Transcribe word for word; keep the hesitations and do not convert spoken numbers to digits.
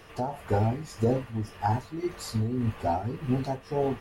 Tough Guys dealt with athletes named Guy, not actual